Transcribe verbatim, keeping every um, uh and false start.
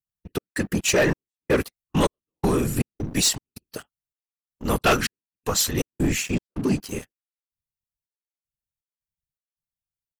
только печальная смерть молодого Вилл Смита, но также последующие события.